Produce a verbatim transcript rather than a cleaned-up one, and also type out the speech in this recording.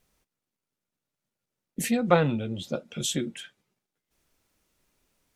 If he abandons that pursuit